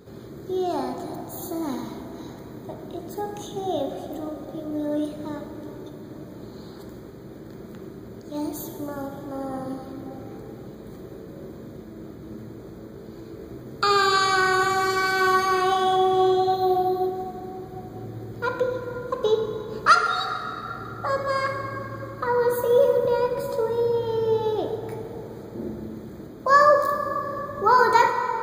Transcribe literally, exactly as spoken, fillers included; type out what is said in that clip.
Yeah, that's sad. But it's okay if you don't be really happy. Yes, Mama.